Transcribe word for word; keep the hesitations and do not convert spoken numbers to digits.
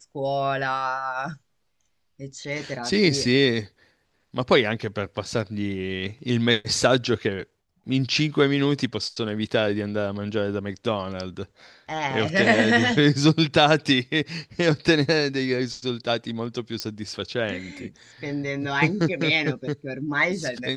scuola, eccetera. Sì, Sì. sì, ma poi anche per passargli il messaggio che in cinque minuti possono evitare di andare a mangiare da McDonald's e ottenere dei Eh. risultati e ottenere dei risultati molto più soddisfacenti. Spendendo anche meno perché ormai c'è il Spendendo